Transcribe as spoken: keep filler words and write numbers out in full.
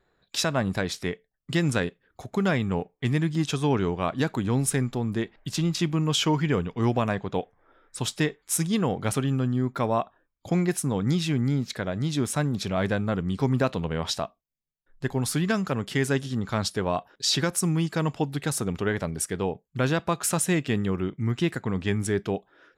記者団に対して、現在国内のエネルギー貯蔵量が約よんせんトンでいちにちぶんの消費量に及ばないこと、そして次のガソリンの入荷は今月のにじゅうににちからにじゅうさんにちの間になる見込みだと述べました。で、このスリランカの経済危機に関してはしがつむいかのポッドキャストでも取り上げたんですけど、ラジャパクサ政権による無計画の減税と